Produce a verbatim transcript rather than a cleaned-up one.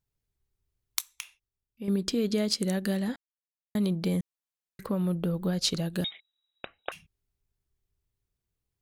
Emiti egya kiragala gisaanidde ensi eriko omuddo ogwa kiragala.